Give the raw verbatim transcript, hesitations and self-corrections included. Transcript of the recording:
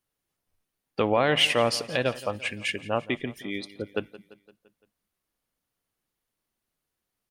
The Weierstrass eta function should not be confused with the